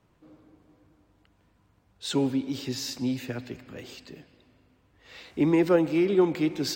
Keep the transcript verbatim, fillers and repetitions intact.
so wie ich es nie fertig brächte. Im Evangelium geht es